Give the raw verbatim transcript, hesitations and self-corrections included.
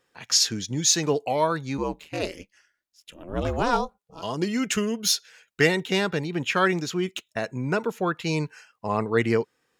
X, whose new single, Are You Okay? It's doing really well on the YouTubes, Bandcamp, and even charting this week at number fourteen on radio.